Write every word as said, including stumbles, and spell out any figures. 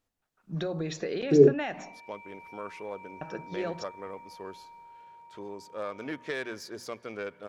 Du bist de eerste net. Splunk being commercial, I've been mainly talking about open source tools. Uh, the new kit is, is something that